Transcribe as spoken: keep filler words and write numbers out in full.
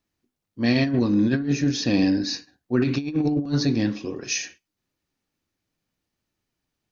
Man will nourish your sands, where the game will once again flourish.